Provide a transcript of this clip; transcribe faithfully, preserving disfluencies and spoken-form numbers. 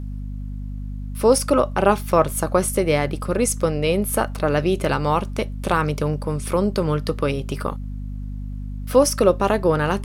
Foscolo rafforza questa idea di corrispondenza tra la vita e la morte tramite un confronto molto poetico. Foscolo paragona la